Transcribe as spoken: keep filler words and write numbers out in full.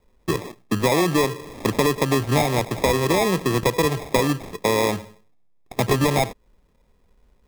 И биология представляет собой знание о социальной реальности, за которым стоит э, определенная